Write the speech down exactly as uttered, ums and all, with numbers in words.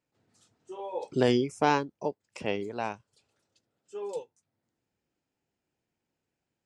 你返屋企啦